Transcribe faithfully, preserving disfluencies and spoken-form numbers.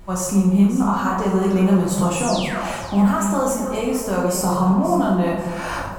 og slimhinden og har derved ikke længere menstruation. Hun har stadig sin æggestokke, så hormonerne